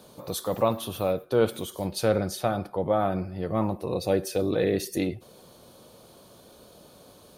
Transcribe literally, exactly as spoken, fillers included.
kannatas ka Prantsuse tööstuskontsern Saint-Gobain ja kannatada said selle Eesti